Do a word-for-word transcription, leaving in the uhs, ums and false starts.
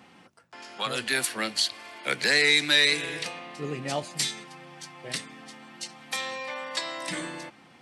What a difference a day made. Willie Nelson. Okay.